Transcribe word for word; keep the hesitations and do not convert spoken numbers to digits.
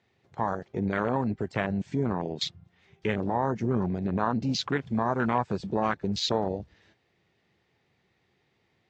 part in their own pretend funerals, in a large room in a nondescript modern office block in Seoul.